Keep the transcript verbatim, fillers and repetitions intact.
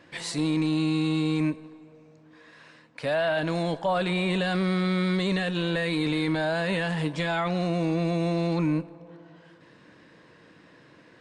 محسنين كانوا قليلا من الليل ما يهجعون